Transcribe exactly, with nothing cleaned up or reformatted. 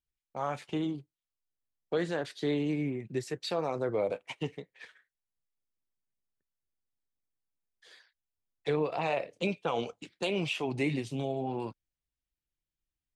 Ah, fiquei. Pois é, fiquei decepcionado agora. Eu, é, então, tem um show deles no